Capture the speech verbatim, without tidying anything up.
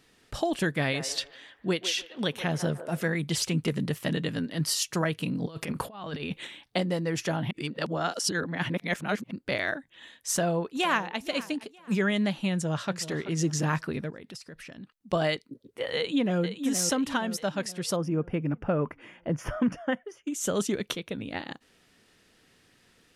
Poltergeist, which like has a, a very distinctive and definitive and, and striking look and quality. And then there's John that was Bear. So yeah, I, th- I think you're in the hands of a huckster is exactly the right description. But uh, you know, you know, sometimes you know, the huckster you know, sells you a pig in a poke, and sometimes he sells you a kick in the ass.